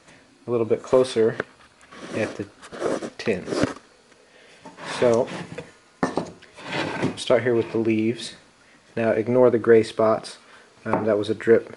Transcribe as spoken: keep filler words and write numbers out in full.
a little bit closer at the tins. So start here with the leaves. Now ignore the gray spots. Um, that was a drip